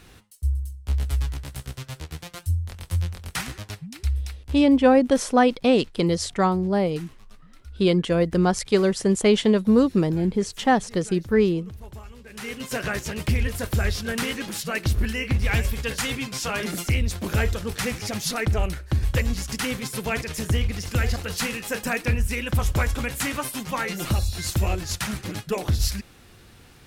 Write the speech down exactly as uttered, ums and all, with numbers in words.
He enjoyed the slight ache in his strong leg. He enjoyed the muscular sensation of movement in his chest as he breathed. Leben zerreißen, Kehle zerfleischen, ein Mädel besteig, ich belege die Eins mit der ewigen Schein. Du bist eh nicht bereit, doch nur kläglich am Scheitern. Denn nicht, es geht ewig so weiter, zersäge dich gleich, hab dein Schädel zerteilt, deine Seele verspeist, komm erzähl, was du weißt. Du hast mich wahrlich gut und doch ich